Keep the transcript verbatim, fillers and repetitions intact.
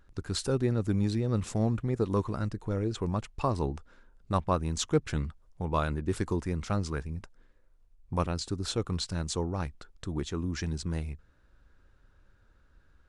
The custodian of the museum informed me that local antiquaries were much puzzled, not by the inscription or by any difficulty in translating it, but as to the circumstance or rite to which allusion is made.